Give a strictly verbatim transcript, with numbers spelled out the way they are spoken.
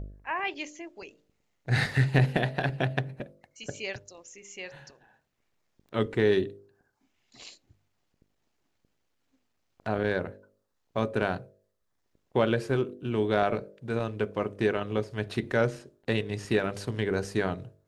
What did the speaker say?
Ay, ese güey. Sí, cierto, sí, cierto. Ok, a ver, otra. ¿Cuál es el lugar de donde partieron los mexicas e iniciaron su migración?